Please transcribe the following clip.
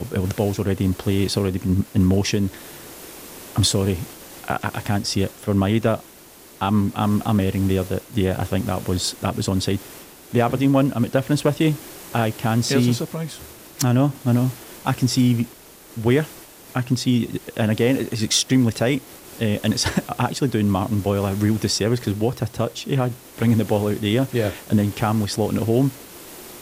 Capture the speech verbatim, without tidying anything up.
well, the ball's already in play, it's already been in motion. I'm sorry, I, I can't see it. For Maeda, I'm I'm I'm erring there that yeah, I think that was that was onside. The Aberdeen one, I'm at difference with you. I can see. Here's a surprise. I know, I know. I can see where. I can see, and again, it's extremely tight, uh, and it's actually doing Martin Boyle a real disservice because what a touch he had bringing the ball out there, yeah, and then calmly slotting it home.